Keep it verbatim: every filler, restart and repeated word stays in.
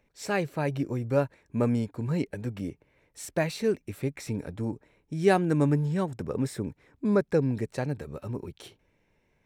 ꯁꯥꯏ-ꯐꯥꯏꯒꯤ ꯑꯣꯏꯕ ꯃꯃꯤ ꯀꯨꯝꯍꯩ ꯑꯗꯨꯒꯤ ꯁ꯭ꯄꯦꯁꯦꯜ ꯏꯐꯦꯛꯁꯤꯡ ꯑꯗꯨ ꯌꯥꯝꯅ ꯃꯃꯟ ꯌꯥꯎꯗꯕ ꯑꯃꯁꯨꯡ ꯃꯇꯝꯒ ꯆꯥꯟꯅꯗꯕ ꯑꯃ ꯑꯣꯏꯈꯤ ꯫